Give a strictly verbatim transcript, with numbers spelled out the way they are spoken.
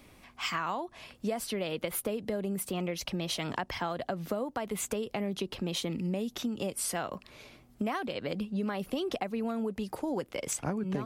How? Yesterday, the State Building Standards Commission upheld a vote by the State Energy Commission making it so. Now, David, you might think everyone would be cool with this. I would Not